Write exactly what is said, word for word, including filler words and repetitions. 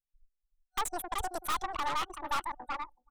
Anschließend öffnet die Zeitung eine Morgenshow weiter und